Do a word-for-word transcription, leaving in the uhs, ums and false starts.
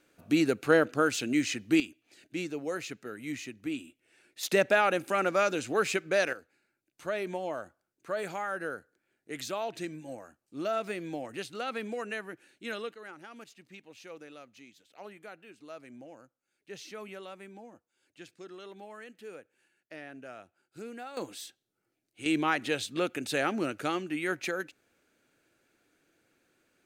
Be the prayer person you should be. Be the worshiper you should be. Step out in front of others. Worship better. Pray more. Pray harder. Exalt him more. Love him more. Just love him more. Never, you know, look around. How much do people show they love Jesus? All you got to do is love him more. Just show you love him more. Just put a little more into it. And uh, who knows? He might just look and say, I'm going to come to your church.